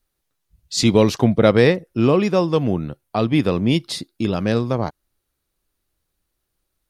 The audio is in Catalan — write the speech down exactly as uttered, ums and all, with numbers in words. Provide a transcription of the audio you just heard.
Si vols comprar bé, l'oli del damunt, el vi del mig i la mel davant.